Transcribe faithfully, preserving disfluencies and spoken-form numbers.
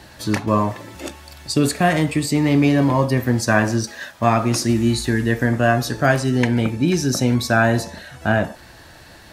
as well. So it's kind of interesting. They made them all different sizes. Well, obviously these two are different, but I'm surprised they didn't make these the same size. Uh,